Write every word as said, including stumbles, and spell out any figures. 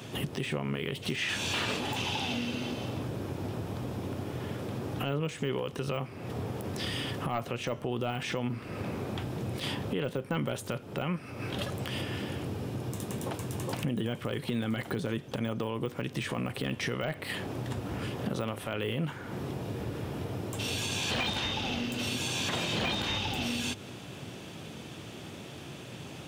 Itt is van még egy kis... Ez most mi volt ez a hátra csapódásom? Életet nem vesztettem. Mindegy, megpróbáljuk innen megközelíteni a dolgot, mert itt is vannak ilyen csövek ezen a felén.